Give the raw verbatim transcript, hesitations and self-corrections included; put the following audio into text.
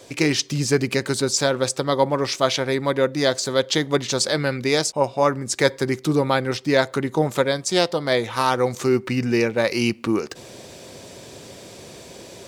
és tízedike között szervezte meg a Marosvásárhelyi Magyar Diákszövetség, vagyis az em em dé es a harminckettedik tudományos diákköri konferenciát, amely három fő pillérre épült.